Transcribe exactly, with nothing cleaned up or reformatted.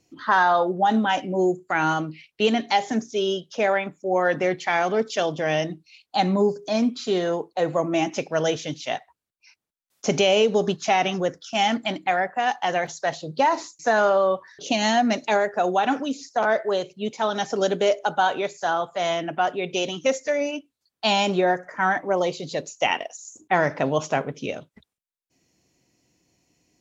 how one might move from being an S M C, caring for their child or children, and move into a romantic relationship. Today, we'll be chatting with Kim and Erica as our special guests. So Kim and Erica, why don't we start with you telling us a little bit about yourself and about your dating history and your current relationship status. Erica, we'll start with you.